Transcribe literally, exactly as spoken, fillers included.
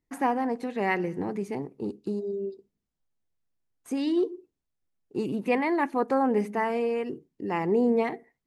basada en hechos reales, ¿no? Dicen. Y, y sí, y, y tienen la foto donde está él, la niña,